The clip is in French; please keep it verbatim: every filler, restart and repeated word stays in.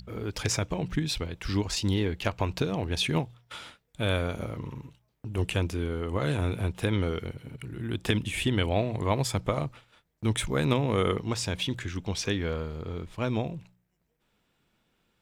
euh, très sympa en plus, bah, toujours signé Carpenter, bien sûr. Euh, donc un, de, ouais, un, un thème, euh, le, le thème du film est vraiment, vraiment sympa. Donc ouais, non, euh, moi c'est un film que je vous conseille euh, vraiment.